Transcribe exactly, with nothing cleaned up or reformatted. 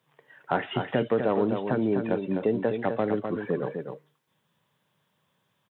Asiste al protagonista mientras intenta escapar del crucero.